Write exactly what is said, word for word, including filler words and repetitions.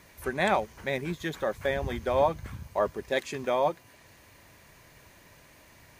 For now, man, he's just our family dog, our protection dog.